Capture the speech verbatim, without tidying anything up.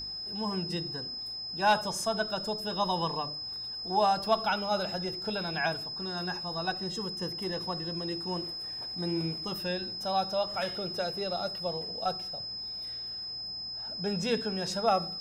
مهم جدا. قالت الصدقة تطفي غضب الرب، وأتوقع أنه هذا الحديث كلنا نعرفه كلنا نحفظه، لكن شوف التذكير يا إخواني لما يكون من طفل ترى أتوقع يكون تأثيره أكبر وأكثر. بنجيكم يا شباب